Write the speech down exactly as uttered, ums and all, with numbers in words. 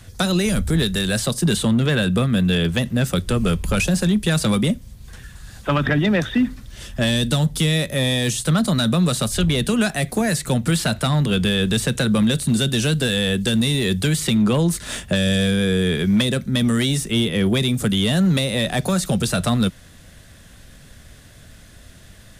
parler un peu de la sortie de son nouvel album le vingt-neuf octobre prochain. Salut Pierre, ça va bien? Ça va très bien, merci. Euh, donc, euh, justement, ton album va sortir bientôt. Là. À quoi est-ce qu'on peut s'attendre de, de cet album-là? Tu nous as déjà de, donné deux singles, euh, Made Up Memories et euh, Waiting for the End. Mais euh, à quoi est-ce qu'on peut s'attendre? Là?